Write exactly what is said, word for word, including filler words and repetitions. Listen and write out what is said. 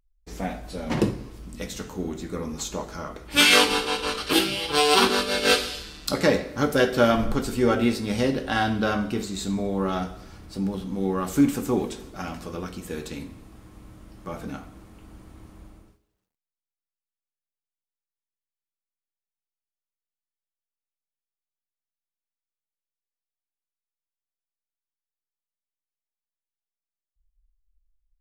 That um, extra chords you've got on the stock harp. Okay, I hope that um, puts a few ideas in your head and um, gives you some more, uh, some more, more uh, food for thought um, for the Lucky thirteen. Bye for now.